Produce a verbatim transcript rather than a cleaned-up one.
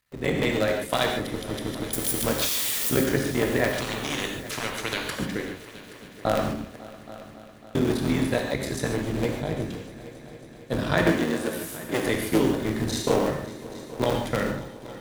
They made like five percent, which was as much electricity as they actually needed for their country. Um, it was we use that excess energy to make hydrogen. And hydrogen is a, is a fuel that you can store long term.